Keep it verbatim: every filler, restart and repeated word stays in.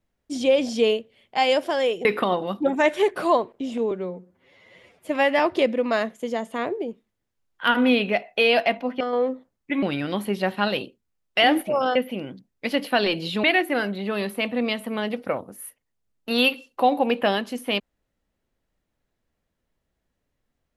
G G. Aí eu falei, Tem como? não vai ter como, juro. Você vai dar o quê pro Marco? Você já sabe? Amiga, eu é porque Não. junho, não sei se já falei. É assim, porque Não. assim, eu já te falei de junho. Primeira semana de junho sempre é minha semana de provas. E concomitante sempre